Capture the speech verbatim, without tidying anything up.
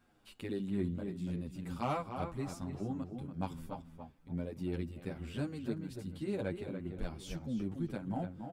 qu'elle est liée à une maladie génétique rare appelée syndrome de Marfan, une maladie héréditaire jamais diagnostiquée à laquelle le père a succombé brutalement